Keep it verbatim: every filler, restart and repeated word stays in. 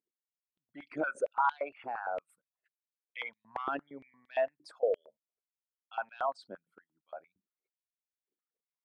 because I have a monumental announcement for you, buddy.